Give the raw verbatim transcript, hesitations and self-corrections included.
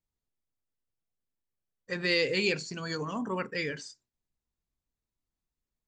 Es de Eggers, si no me equivoco, ¿no? Robert Eggers.